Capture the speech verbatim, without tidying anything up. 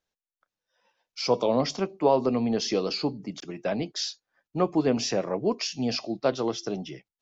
Sota la nostra actual denominació de súbdits britànics, no podem ser rebuts ni escoltats a l'estranger.